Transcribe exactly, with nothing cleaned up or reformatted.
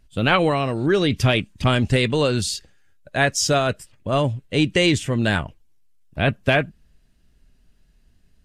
So now we're on a really tight timetable, as that's, uh, well, eight days from now. That, that,